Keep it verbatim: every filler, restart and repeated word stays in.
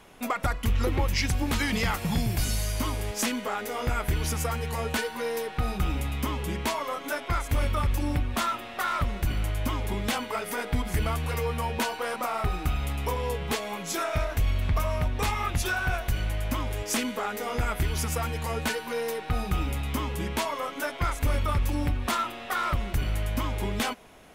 On bataille tout le monde juste pour m'unir à coup. Si m'pas dans la vie, c'est ça Nicole dégré pour. Les bolons ne passent moins d'un coup. Qu'on y a m'pral fait toute vie, m'après le nom bon pébar. Oh bon Dieu, oh bon Dieu. Si m'pas dans la vie, c'est ça Nicole dégré pour. Les bolons ne passent moins d'un coup.